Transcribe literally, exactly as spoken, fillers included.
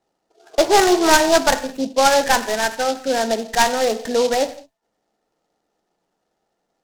Ese mismo año participó del Campeonato Sudamericano de Clubes